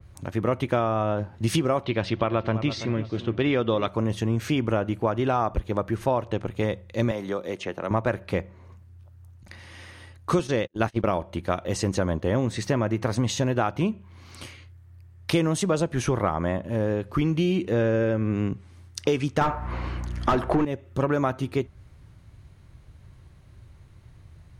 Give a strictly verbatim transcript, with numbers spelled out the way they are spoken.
La fibra ottica, di fibra ottica si parla tantissimo in questo periodo, la connessione in fibra di qua di là, perché va più forte, perché è meglio, eccetera. Ma perché? Cos'è la fibra ottica? Essenzialmente è un sistema di trasmissione dati che non si basa più sul rame, eh, quindi ehm, evita alcune problematiche